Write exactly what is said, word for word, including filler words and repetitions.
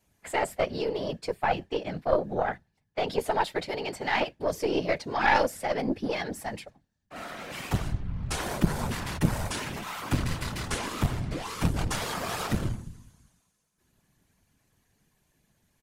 access that you need to fight the info war. Thank you so much for tuning in tonight. We'll see you here tomorrow, seven p m Central.